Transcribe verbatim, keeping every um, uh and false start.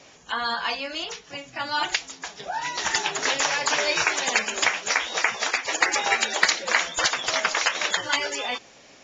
Uh, Ayumi, please come up. Congratulations.